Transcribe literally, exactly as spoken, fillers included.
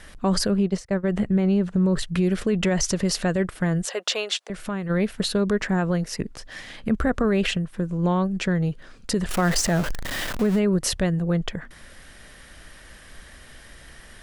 Also, he discovered that many of the most beautifully dressed of his feathered friends had changed their finery for sober traveling suits, in preparation for the long journey to the far south, where they would spend the winter.